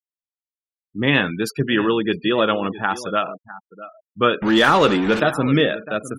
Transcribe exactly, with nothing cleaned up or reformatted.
man, this could be a really good deal. I don't want to pass it up. But reality, that that's a myth. That's a